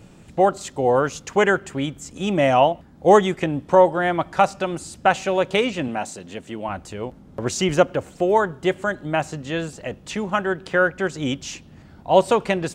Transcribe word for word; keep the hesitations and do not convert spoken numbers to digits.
sports scores, Twitter tweets, email, or you can program a custom special occasion message if you want to. It receives up to four different messages at two hundred characters each. Also can display